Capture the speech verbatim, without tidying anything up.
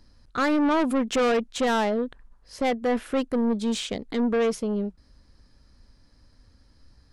"I am overjoyed, child," said the African magician, embracing him.